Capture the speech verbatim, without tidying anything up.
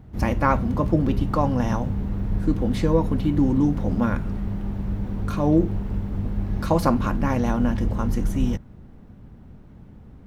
สายตาผมก็พุ่งไปที่กล้องแล้วคือผมเชื่อว่าคนที่ดูรูปผมอ่ะเขาเขาสัมผัสได้แล้วนะถึงความเซ็กซี่